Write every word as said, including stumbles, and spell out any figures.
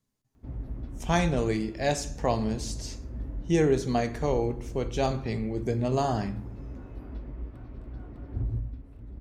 Finally, as promised, here is my code for jumping within a line.